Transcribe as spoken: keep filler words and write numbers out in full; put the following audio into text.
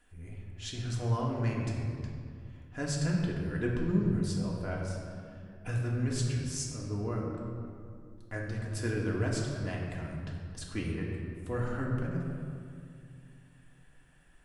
she has long maintained, has tempted her to plume herself as, as the mistress of the world, and to consider the rest of mankind as created for her benefit.